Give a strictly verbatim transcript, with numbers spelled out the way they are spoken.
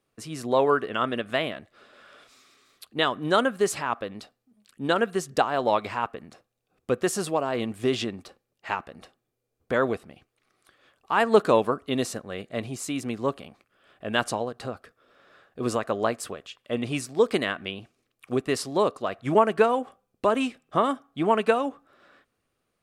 He's lowered and I'm in a van. Now, none of this happened. None of this dialogue happened, but this is what I envisioned happened. Bear with me. I look over innocently and he sees me looking, and that's all it took. It was like a light switch. And he's looking at me with this look like, you want to go, buddy? Huh? You want to go?